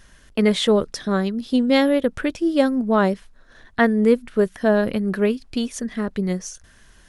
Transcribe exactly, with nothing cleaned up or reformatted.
In a short time he married a pretty young wife and lived with her in great peace and happiness.